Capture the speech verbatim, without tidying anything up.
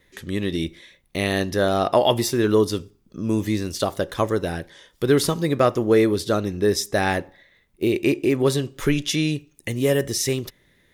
community. And uh, obviously there are loads of movies and stuff that cover that. But there was something about the way it was done in this that it, it, it wasn't preachy, and yet at the same time,